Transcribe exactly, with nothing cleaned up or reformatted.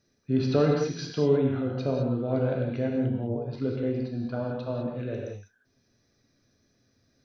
The historic six-story Hotel Nevada and Gambling Hall is located in downtown L A.